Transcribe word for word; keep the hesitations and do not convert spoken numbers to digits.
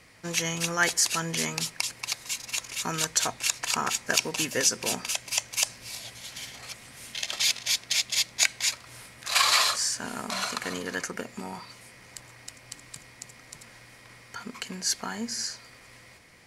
sponging, light sponging on the top part that will be visible. So I think I need a little bit more pumpkin spice.